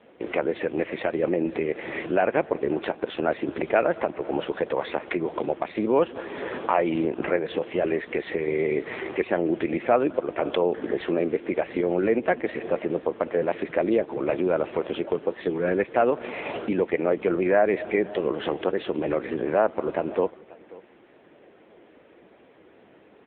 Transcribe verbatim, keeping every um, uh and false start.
que ha de ser necesariamente larga porque hay muchas personas implicadas, tanto como sujetos activos como pasivos, hay redes sociales que se, que se han utilizado y por lo tanto es una investigación lenta que se está haciendo por parte de la Fiscalía con la ayuda de las fuerzas y cuerpos de seguridad del Estado, y lo que no hay que olvidar es que todos los autores son menores de edad, por lo tanto